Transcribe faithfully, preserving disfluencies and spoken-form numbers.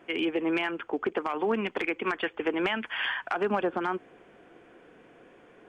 eveniment, cu câteva luni, ne pregătim acest eveniment, avem o rezonanță